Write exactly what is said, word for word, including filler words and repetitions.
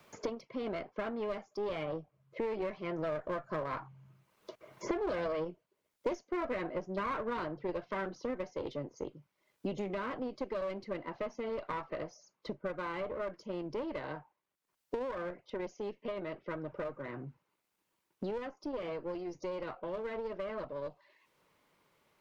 distinct payment from U S D A through your handler or co-op. Similarly, this program is not run through the Farm Service Agency. You do not need to go into an F S A office to provide or obtain data or to receive payment from the program. U S D A will use data already available